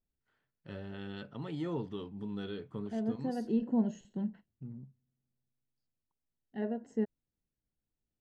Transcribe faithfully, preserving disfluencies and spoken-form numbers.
Ee, ama iyi oldu bunları Evet evet, konuştuğumuz. iyi konuştun. Evet.